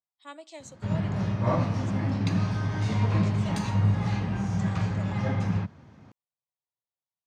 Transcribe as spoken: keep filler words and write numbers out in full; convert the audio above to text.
همه کس و کاری دارن.